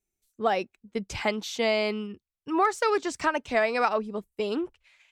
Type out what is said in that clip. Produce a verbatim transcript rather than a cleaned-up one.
like the tension, more so with just kind of caring about what people think.